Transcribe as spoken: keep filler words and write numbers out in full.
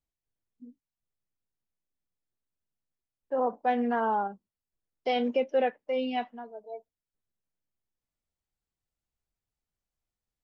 तो अपन टेन के तो रखते ही हैं अपना बजट।